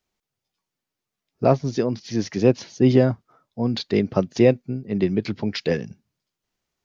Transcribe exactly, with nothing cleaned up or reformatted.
Lassen Sie uns dieses Gesetz sicher und den Patienten in den Mittelpunkt stellen.